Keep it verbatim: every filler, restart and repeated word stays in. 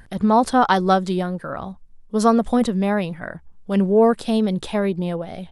At Malta, I loved a young girl, was on the point of marrying her, when war came and carried me away.